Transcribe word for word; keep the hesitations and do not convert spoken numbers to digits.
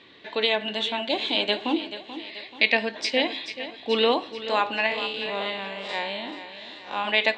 করি আপনাদের সঙ্গে। এই দেখুন এটা হচ্ছে কুলো, তো আপনারা আমরা এটা